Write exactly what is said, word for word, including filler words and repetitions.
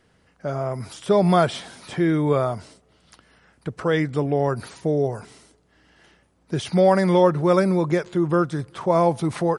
Um, so much to uh, to praise the Lord for. This morning, Lord willing, we'll get through verses twelve through fourteen.